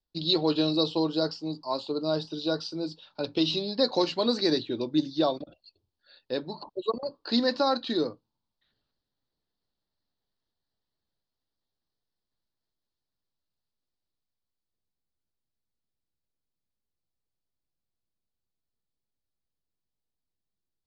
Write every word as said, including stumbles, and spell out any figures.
bilgiyi hocanıza soracaksınız, ansiklopediden araştıracaksınız. Hani peşinde koşmanız gerekiyordu o bilgiyi almak. E bu o zaman kıymeti artıyor.